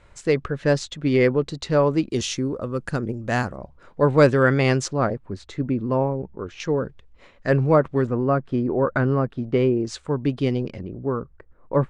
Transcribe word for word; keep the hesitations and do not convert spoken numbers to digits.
They profess to be able to tell the issue of a coming battle, or whether a man's life was to be long or short, and what were the lucky or unlucky days for beginning any work, or